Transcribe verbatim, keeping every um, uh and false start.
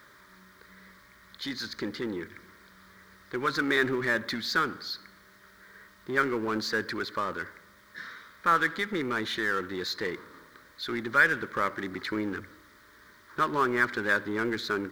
Jesus continued, "There was a man who had two sons. The younger one said to his father, 'Father, give me my share of the estate.' So he divided the property between them. Not long after that, the younger son